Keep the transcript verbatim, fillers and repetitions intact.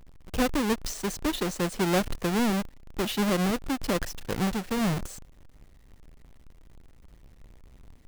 Kathy looked suspicious as he left the room, but she had no pretext for interference.